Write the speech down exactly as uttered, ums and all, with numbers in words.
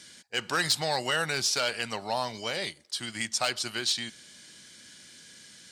it brings more awareness uh, in the wrong way to the types of issues